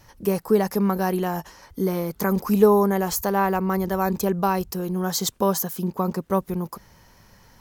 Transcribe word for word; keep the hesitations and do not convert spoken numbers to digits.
che è quella che magari la, le tranquillona, la sta là, la magna davanti al baito e non la si sposta fin quando proprio non...